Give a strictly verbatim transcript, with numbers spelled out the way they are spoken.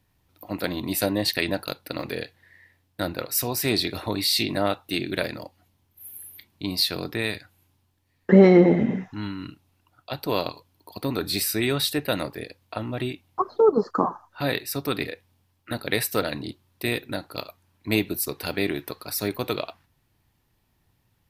本当ににさんねんしかいなかったので、なんだろう、ソーセージが美味しいなっていうぐらいの印象で、ええ。うん、あとはほとんど自炊をしてたので、あんまり、あ、そうですか。はい、外でなんかレストランに行ってなんか名物を食べるとかそういうことが